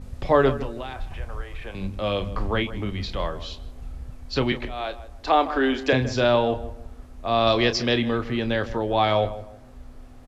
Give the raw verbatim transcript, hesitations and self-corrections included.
part of the last generation of great movie stars. So we've got Tom Cruise, Denzel, uh, we had some Eddie Murphy in there for a while.